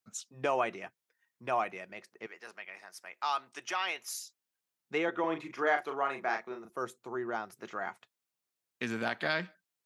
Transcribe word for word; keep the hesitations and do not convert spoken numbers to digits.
No idea. No idea. It makes it doesn't make any sense to me. Um, the Giants, they are going to draft a running back within the first three rounds of the draft. Is it that guy?